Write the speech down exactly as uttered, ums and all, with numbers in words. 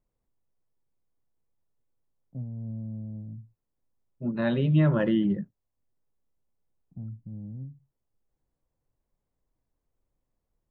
Mm, Una línea amarilla. ujú.